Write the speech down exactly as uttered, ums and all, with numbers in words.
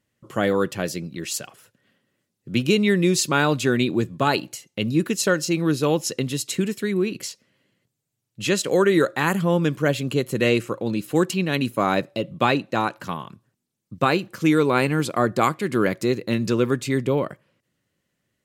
prioritizing yourself. Begin your new smile journey with Byte, and you could start seeing results in just two to three weeks. Just order your at-home impression kit today for only fourteen ninety-five at byte dot com. Byte clear liners are doctor-directed and delivered to your door.